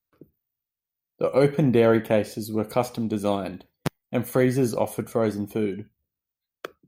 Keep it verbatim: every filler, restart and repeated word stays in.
The open dairy cases were custom designed, and freezers offered frozen food.